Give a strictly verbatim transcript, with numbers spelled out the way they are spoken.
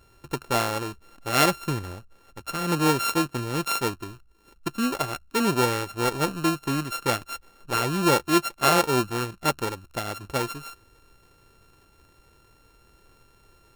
with the quality while assume the time to go to sleep when you're sleepy. If you are anywhere where it won't be for you to scratch while you are itch all over and upward of a thousand places,